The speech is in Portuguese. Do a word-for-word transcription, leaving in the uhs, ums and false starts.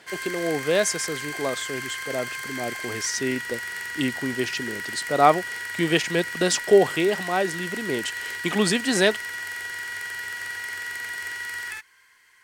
que não houvesse essas vinculações do superávit primário com receita e com investimento. Eles esperavam que o investimento pudesse correr mais livremente, inclusive dizendo